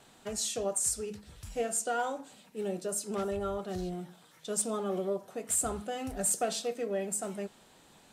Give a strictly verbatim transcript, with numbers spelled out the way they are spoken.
Nice short sweet hairstyle, you know, you're just running out and you just want a little quick something, especially if you're wearing something